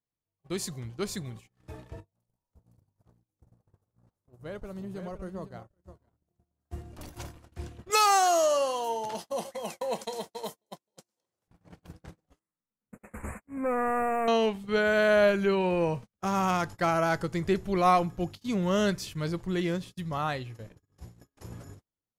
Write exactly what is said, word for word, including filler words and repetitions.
Dois segundos, dois segundos. O velho pelo menos demora pra jogar. Não! Não, velho. Ah, caraca, eu tentei pular um pouquinho antes, mas eu pulei antes demais, velho.